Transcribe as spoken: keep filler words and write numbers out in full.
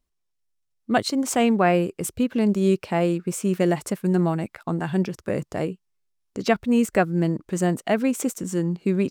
Much in the same way as people in the U K receive a letter from the monarch on their hundredth birthday, the Japanese government presents every citizen who reaches